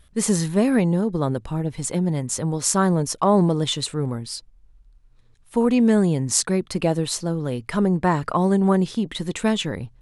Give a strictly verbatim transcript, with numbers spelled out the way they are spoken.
This is very noble on the part of His Eminence and will silence all malicious rumors. Forty millions scraped together slowly, coming back all in one heap to the treasury.